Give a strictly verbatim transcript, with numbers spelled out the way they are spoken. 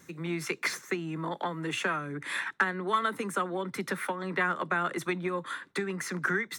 music theme on the show, and one of the things I wanted to find out about is when you're doing some group